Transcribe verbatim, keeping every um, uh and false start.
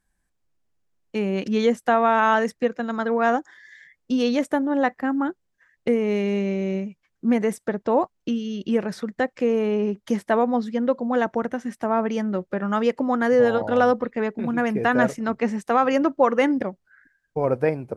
eh, y ella estaba despierta en la madrugada y ella estando en la cama eh, me despertó y, y resulta que, que estábamos viendo cómo la puerta se estaba abriendo, pero no había como nadie del otro No, lado porque había como una qué ventana, ter- sino que se estaba abriendo por dentro. por dentro.